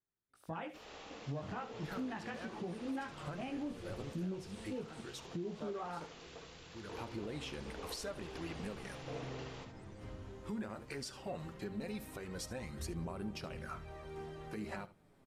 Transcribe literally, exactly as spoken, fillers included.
five, wakati kuna kati kuhuna engu nuske kupura. With a population of seventy-three million. Hunan is home to many famous names in modern China. They have